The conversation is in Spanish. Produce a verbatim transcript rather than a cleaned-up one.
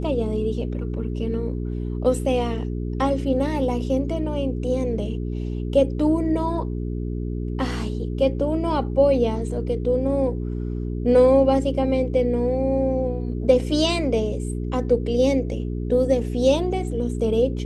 callada y dije, pero ¿por qué no? O sea, al final la gente no entiende que tú no, ay, que tú no apoyas o que tú no, no, básicamente no defiendes a tu cliente. Tú defiendes los derechos